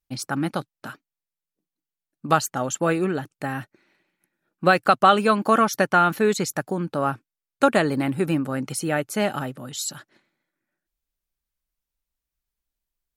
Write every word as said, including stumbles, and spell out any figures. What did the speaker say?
mistämme totta? Vastaus voi yllättää. Vaikka paljon korostetaan fyysistä kuntoa, todellinen hyvinvointi sijaitsee aivoissa.